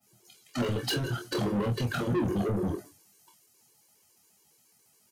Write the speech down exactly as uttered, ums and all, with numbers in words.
Alte Dramatiker Roh.